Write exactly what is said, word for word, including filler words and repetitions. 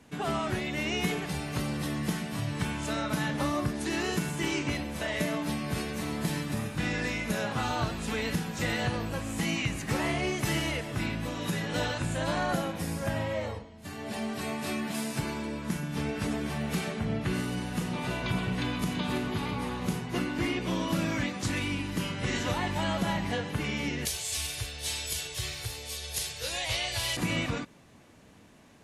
pouring in. Some had hoped to see him fail, filling their hearts with jealousy's crazy people with us so frail. The people were intrigued, his wife held back her fears.